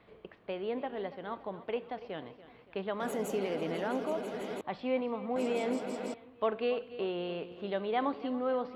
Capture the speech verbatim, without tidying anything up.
expedientes relacionados con prestaciones, que es lo más sensible que tiene el banco. Allí venimos muy bien porque eh, si lo miramos sin nuevos